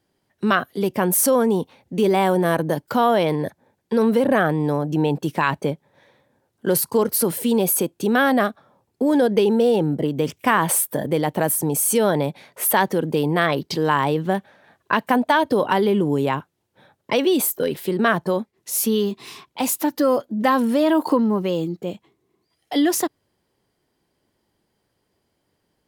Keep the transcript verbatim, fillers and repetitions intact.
Ma le canzoni di Leonard Cohen non verranno dimenticate. Lo scorso fine settimana uno dei membri del cast della trasmissione Saturday Night Live ha cantato Alleluia. Hai visto il filmato? Sì, è stato davvero commovente. Lo sapevo.